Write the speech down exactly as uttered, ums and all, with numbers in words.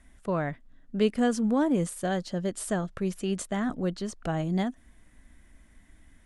four. Because what is such of itself precedes that which is by another.